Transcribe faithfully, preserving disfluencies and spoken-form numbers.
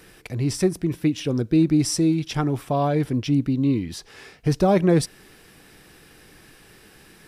and he's since been featured on the B B C, Channel five and G B News. His diagnosis